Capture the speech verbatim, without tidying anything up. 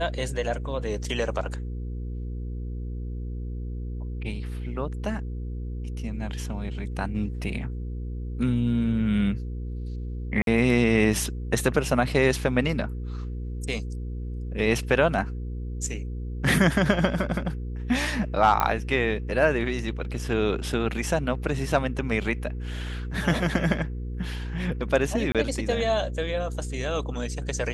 es del arco de Thriller Bark. Ok, flota y tiene una risa muy irritante. Mm, es, este personaje es femenino. Sí, Es Perona. sí. Ah, es que era difícil porque su, su risa no precisamente me irrita. ¿No? Me Ah, parece yo creo que sí te divertida. había, te había fastidiado, como decías que se